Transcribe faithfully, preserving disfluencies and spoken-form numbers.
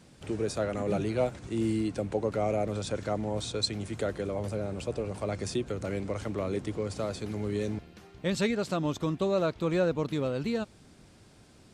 Octubre se ha ganado la Liga y tampoco que ahora nos acercamos significa que lo vamos a ganar nosotros, ojalá que sí, pero también, por ejemplo, el Atlético está haciendo muy bien. Enseguida estamos con toda la actualidad deportiva del día.